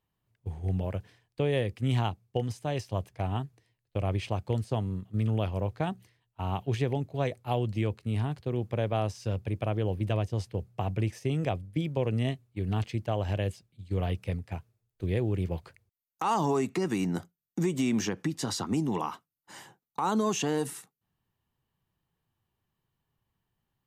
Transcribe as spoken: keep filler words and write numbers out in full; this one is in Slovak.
humor. To je kniha Pomsta je sladká, ktorá vyšla koncom minulého roka a už je vonku aj audiokniha, ktorú pre vás pripravilo vydavateľstvo Publishing a výborne ju načítal herec Juraj Kemka. Tu je úryvok. Ahoj, Kevin. Vidím, že pizza sa minula. Áno, šéf.